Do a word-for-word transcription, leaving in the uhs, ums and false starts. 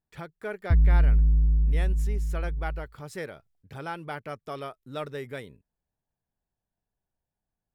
ठक्करका कारण न्यान्सी सडकबाट खसेर ढलानबाट तल लड्दै गइन्।